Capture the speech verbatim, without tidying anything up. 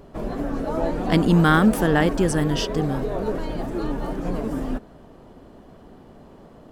Ein Imam verleiht dir seine Stimme.